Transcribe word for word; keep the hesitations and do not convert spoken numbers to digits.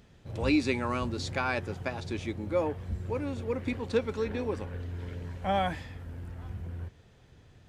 blazing around the sky at the fastest you can go. What is what do people typically do with them? Uh,